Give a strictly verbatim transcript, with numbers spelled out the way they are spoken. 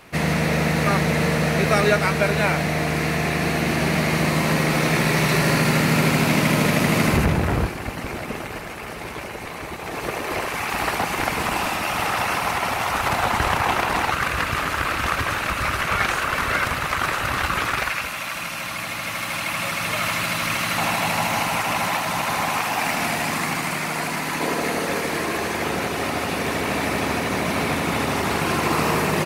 Nah, kita lihat ampernya.